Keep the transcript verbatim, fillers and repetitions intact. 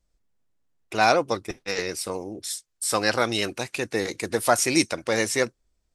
Claro, porque eh, son, son herramientas que te, que te facilitan, pues de cier-